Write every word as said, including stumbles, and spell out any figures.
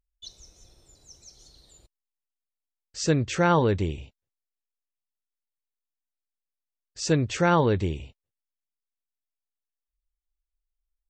Centrality. Centrality.